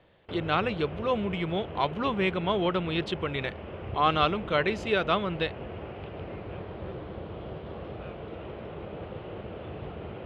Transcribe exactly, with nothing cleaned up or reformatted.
என்னால எவ்ளோ முடியுமோ அவ்ளோ வேகமா ஓட முயற்சி பண்ணினேன். ஆனாலும் கடைசியா தான் வந்தேன்.